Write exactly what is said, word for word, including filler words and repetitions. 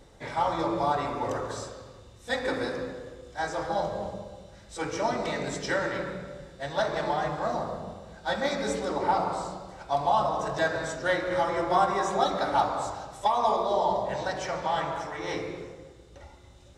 How your body works, think of it as a home. So join me in this journey and let your mind roam. I made this little house, a model to demonstrate how your body is like a house. Follow along and let your mind create.